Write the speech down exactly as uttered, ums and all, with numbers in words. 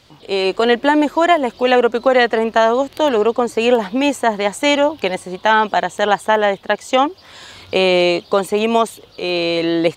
Eh, con el plan Mejoras, la Escuela Agropecuaria de treinta de agosto logró conseguir las mesas de acero que necesitaban para hacer la sala de extracción. Eh, conseguimos el